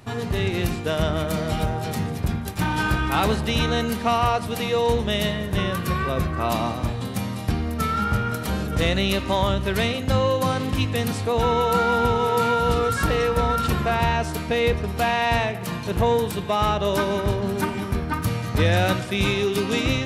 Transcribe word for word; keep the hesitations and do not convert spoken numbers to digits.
When the day is done, I was dealing cards with the old men in the club car. Penny a point, there ain't no one keeping score. Say, won't you pass the paper bag that holds the bottle? Yeah, and feel the wheel.